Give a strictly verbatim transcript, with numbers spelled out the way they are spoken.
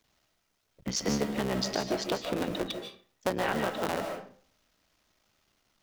As independent studies documented, the Neanderthal